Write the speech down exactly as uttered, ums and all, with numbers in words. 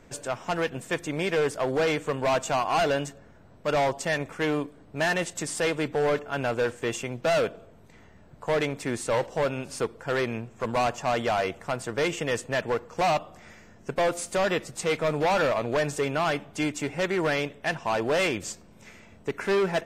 just one hundred fifty meters away from Racha Island, but all ten crew managed to safely board another fishing boat. According to Sopon Sukharin from Racha Yai Conservationist Network Club, the boat started to take on water on Wednesday night due to heavy rain and high waves. The crew had